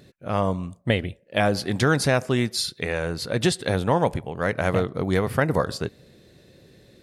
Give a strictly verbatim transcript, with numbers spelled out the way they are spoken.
Um, Maybe. As endurance athletes, as uh, just as normal people, right? I have yeah. a we have a friend of ours that